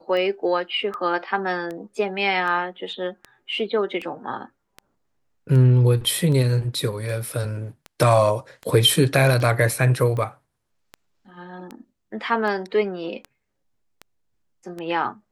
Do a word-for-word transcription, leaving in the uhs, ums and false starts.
回国去和他们见面啊，就是叙旧这种吗？嗯，我去年九月份到回去待了大概三周吧。啊，那他们对你怎么样？